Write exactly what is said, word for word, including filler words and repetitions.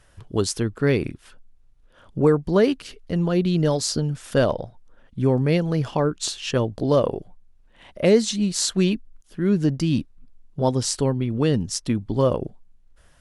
was their grave. Where Blake and mighty Nelson fell, your manly hearts shall glow, as ye sweep through the deep while the stormy winds do blow.